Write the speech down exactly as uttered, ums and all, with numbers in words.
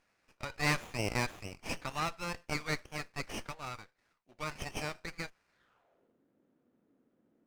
É assim, é assim. Escalada, eu é que ia ter que escalar. O bungee jumping